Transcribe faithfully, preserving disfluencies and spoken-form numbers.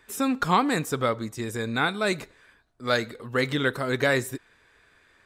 some comments about B T S and not like like regular co- guys.